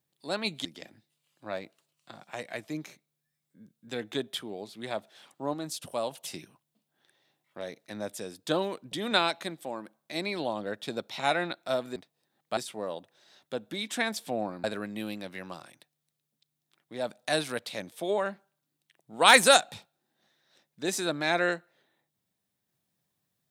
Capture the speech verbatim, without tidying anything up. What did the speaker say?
let me get again, right? Uh, I, I think they're good tools. We have Romans twelve two, right? And that says, Don't do not conform any longer to the pattern of the, by this world, but be transformed by the renewing of your mind. We have Ezra ten four, rise up. This is a matter